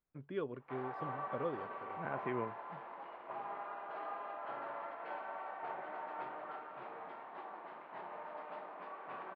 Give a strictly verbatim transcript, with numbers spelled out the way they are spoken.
sentido porque son parodias, pero Ah, sí, po.